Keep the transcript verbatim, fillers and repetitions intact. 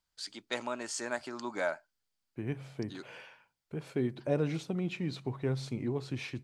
conseguir permanecer naquele lugar. Perfeito. E eu- Perfeito. Era justamente isso, porque assim, eu assisti